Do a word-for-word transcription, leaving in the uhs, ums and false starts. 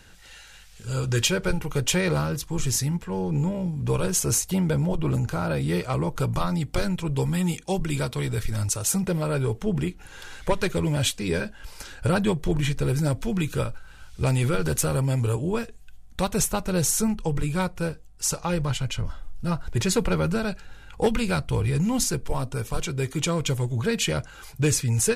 De ce? Pentru că ceilalți, pur și simplu, nu doresc să schimbe modul în care ei alocă banii pentru domenii obligatorii de finanțat. Suntem la radio public, poate că lumea știe, radio public și televiziunea publică la nivel de țară membră U E, toate statele sunt obligate să aibă așa ceva. Da? Deci este o prevedere obligatorie. Nu se poate face decât ce a făcut Grecia, desfințe